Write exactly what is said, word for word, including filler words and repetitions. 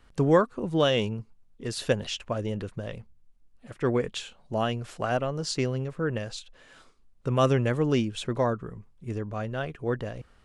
The work of laying is finished by the end of May, after which, lying flat on the ceiling of her nest, the mother never leaves her guardroom, either by night or day.